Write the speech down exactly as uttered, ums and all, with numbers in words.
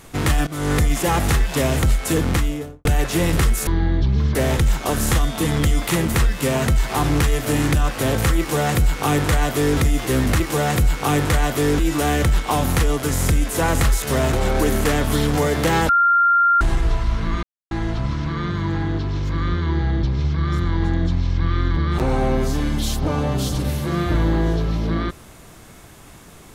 Memories after death, to be a legend instead of something you can forget. I'm living up every breath, I'd rather lead than regret. I'd rather be led, I'll fill the seats as I spread with every word that